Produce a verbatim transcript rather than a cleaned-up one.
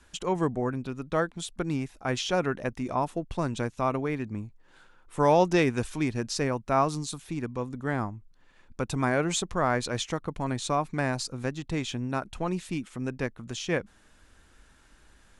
overboard into the darkness beneath, I shuddered at the awful plunge I thought awaited me. For all day the fleet had sailed thousands of feet above the ground, but to my utter surprise I struck upon a soft mass of vegetation not twenty feet from the deck of the ship.